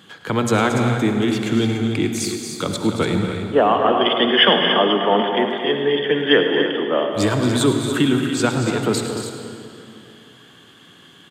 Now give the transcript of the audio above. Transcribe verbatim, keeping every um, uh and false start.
Kann man sagen, den Milchkühen geht es ganz gut bei Ihnen? Ja, also ich denke schon. Also bei uns geht es den Milchkühen sehr gut sogar. Sie haben sowieso viele Sachen, die etwas